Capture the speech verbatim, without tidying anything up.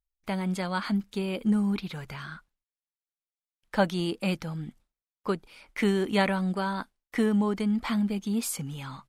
마땅한 자와 함께 놓으리로다. 거기 에돔 곧 그 열왕과 그 모든 방백이 있으며